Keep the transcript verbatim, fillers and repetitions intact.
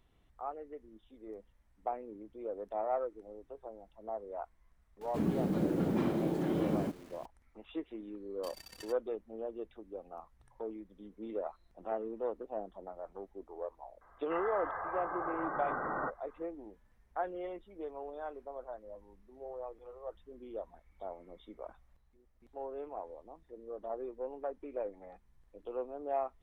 အားလည်းဒီရှိတဲ့ဘိုင်းကြီးတွေ့ရတယ်ဒါကတော့ကျွန်တော်တို့သက်ဆိုင်ရာဌာနတွေကဘောပြရတယ်တော့မရှိစီယူတော့ဒီဘက်တဲ့ညရချက်ထုတ်ပြန်တာခေါ်ယူတည်ပြီးတာဒါတွေတော့သက်ဆိုင်ရာဌာနကလုပ်ဖို့လိုရမှာကျွန်တော်တို့ကစီကံစစ်လေးဘိုင်းအဲ့ထဲကိုအနေရှိတယ်မဝင်ရလို့သတ်မှတ်ထားနေရဘူးလူမဝင်အောင်ကျွန်တော်တို့ကထင်းပေးရမှာတာဝန်တော့ရှိပါတယ်ဒီမိုးရင်းမှာပေါ့နော်ကျွန်တော်တို့ဒါတွေအကုန်လုံးလိုက်ပြလိုက်နေတော်တော်များများ